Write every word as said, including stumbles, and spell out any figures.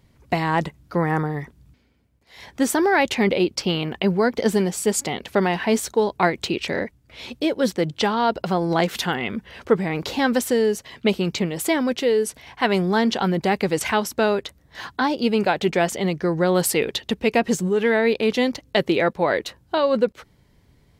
Bad grammar. The summer I turned eighteen, I worked as an assistant for my high school art teacher. It was the job of a lifetime, preparing canvases, making tuna sandwiches, having lunch on the deck of his houseboat. I even got to dress in a gorilla suit to pick up his literary agent at the airport. Oh, the... Pr-